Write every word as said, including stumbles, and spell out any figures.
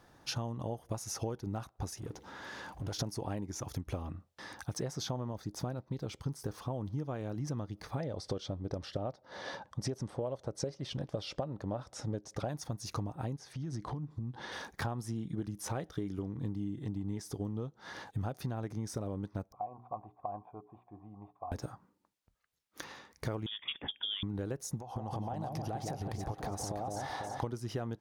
schauen auch, was ist heute Nacht passiert. Und da stand so einiges auf dem Plan. Als erstes schauen wir mal auf die zweihundert Meter Sprints der Frauen. Hier war ja Lisa Marie Quay aus Deutschland mit am Start. Und sie hat es im Vorlauf tatsächlich schon etwas spannend gemacht. Mit dreiundzwanzig Komma vierzehn Sekunden kam sie über die Zeitregelung in die, in die nächste Runde. Im Halbfinale ging es dann aber mit einer dreiundzwanzig zweiundvierzig für sie nicht weiter. Caroline in der letzten Woche noch in meinem Leichtathletik-Podcast war, konnte sich ja mit